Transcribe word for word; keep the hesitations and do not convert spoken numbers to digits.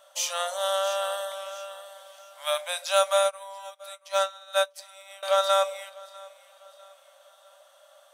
و به جبروت کلتی قلم